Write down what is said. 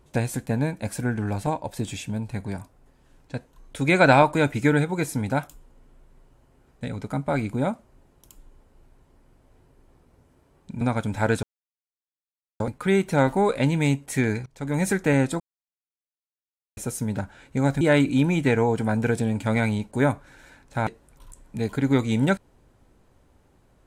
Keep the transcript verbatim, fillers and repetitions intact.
했을 때는 X를 눌러서 없애주시면 되고요. 자, 두 개가 나왔고요. 비교를 해보겠습니다. 네, 이것도 깜빡이고요. 문화가 좀 다르죠. 크리에이트하고 애니메이트 적용했을 때 조금 있었습니다. 이거 같은 에이아이 임의대로 좀 만들어지는 경향이 있고요. 자, 네, 그리고 여기 입력